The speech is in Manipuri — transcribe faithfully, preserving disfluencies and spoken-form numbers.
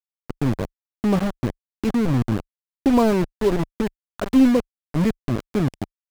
ꯃꯍꯥꯛꯅ ꯏꯔꯦꯝꯅ ꯍꯨꯃꯥꯡ ꯆꯣꯠꯂꯕꯁꯨ ꯑꯗꯨꯃꯛ ꯂꯦꯞꯇꯨꯅ ꯇꯨꯝꯈꯤ꯫